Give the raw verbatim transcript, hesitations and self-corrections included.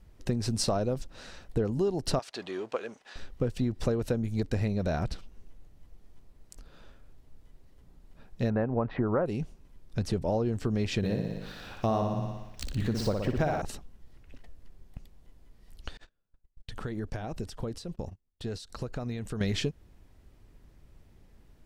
things inside of. They're a little tough to do, but but if you play with them, you can get the hang of that. And then once you're ready, once you have all your information in, um, you can select your path. To create your path, it's quite simple. Just click on the information.